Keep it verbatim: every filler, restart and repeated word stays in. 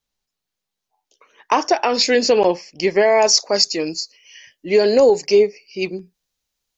After answering some of Guevara's questions, Leonov gave him